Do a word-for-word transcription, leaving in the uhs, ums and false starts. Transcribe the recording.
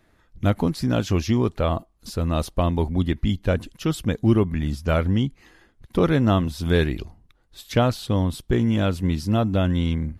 Na konci nášho života sa nás Pán Boh bude pýtať, čo sme urobili s darmi, ktoré nám zveril. S časom, s peniazmi, s nadaním,